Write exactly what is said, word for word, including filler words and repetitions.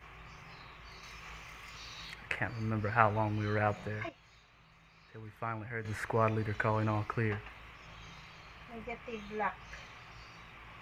I can't remember how long we were out there, till we finally heard the squad leader calling all clear. Negative luck.